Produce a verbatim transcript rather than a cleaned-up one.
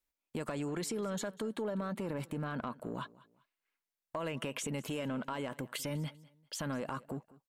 joka juuri silloin sattui tulemaan tervehtimään Akua. Olen keksinyt hienon ajatuksen, sanoi Aku,